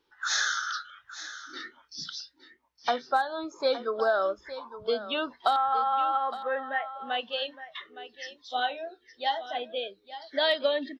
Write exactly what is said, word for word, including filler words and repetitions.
I finally saved the world. Did you uh burn my my game? My game fire? Yes, I did. Now you're going to